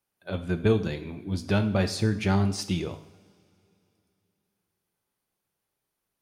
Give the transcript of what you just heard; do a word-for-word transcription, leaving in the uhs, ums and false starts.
of the building was done by Sir John Steele.